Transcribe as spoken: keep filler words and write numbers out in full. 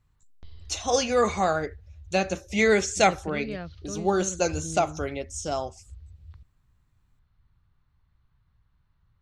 Tell your heart that the fear of suffering yeah, is worse than the suffering itself.